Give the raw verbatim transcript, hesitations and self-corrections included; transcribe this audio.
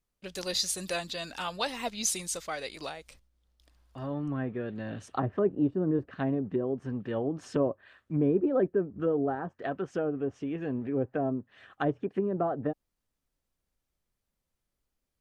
of Delicious in Dungeon. Um, what have you seen so far that you like? Oh my goodness. I feel like each of them just kind of builds and builds. So maybe like the the last episode of the season with um I keep thinking about them